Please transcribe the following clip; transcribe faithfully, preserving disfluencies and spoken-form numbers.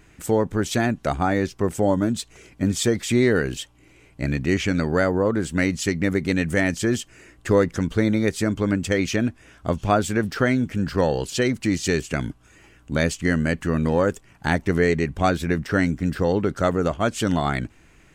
four percent, the highest performance in six years. In addition, the railroad has made significant advances toward completing its implementation of Positive Train Control safety system. Last year, Metro-North activated Positive Train Control to cover the Hudson Line.